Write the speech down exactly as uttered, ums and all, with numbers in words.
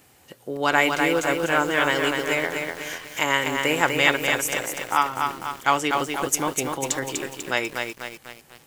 what I what do I is I put it on there and I leave it there, and, and they have manifested. Um, I was able to quit smoking cold turkey. Like, like, like